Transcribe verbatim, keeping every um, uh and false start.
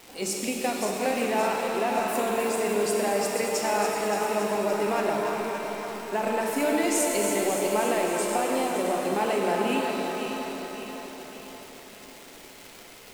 Explica con claridad las razones de nuestra estrecha relación con Guatemala. Las relaciones entre Guatemala y España, entre Guatemala y Madrid,